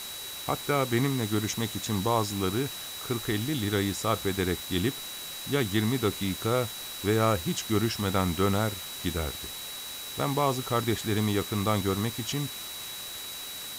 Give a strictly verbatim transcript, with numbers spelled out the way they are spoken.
Hatta benimle görüşmek için bazıları kırk elli lirayı sarf ederek gelip ya yirmi dakika veya hiç görüşmeden döner giderdi. Ben bazı kardeşlerimi yakından görmek için